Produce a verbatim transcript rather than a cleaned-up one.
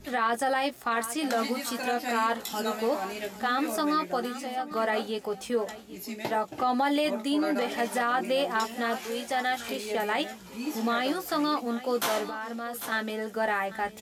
राजालाई फारसी लघु चित्रकारहरूको कामसँग परिचय गराइएको थियो र कमलले दिन बेहजादले आफ्ना दुईजना शिष्यलाई हुमायूँसँग उनको दरबारमा सामेल गराएका थिए।